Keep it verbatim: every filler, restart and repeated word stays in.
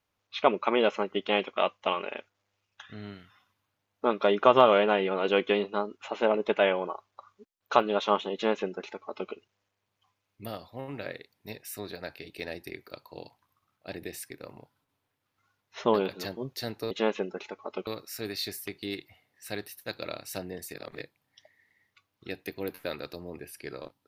しかも紙出さなきゃいけないとかあったので、うん。なんか行かざるを得ないような状況になさせられてたような感じがしましたね。いちねん生の時とかは特に。まあ本来ね、そうじゃなきゃいけないというか、こう、あれですけども。そうですね。ちゃん、ちゃんと、いちねん生の時とかは特に。それで出席されてたからさんねん生なので、やってこれてたんだと思うんですけど、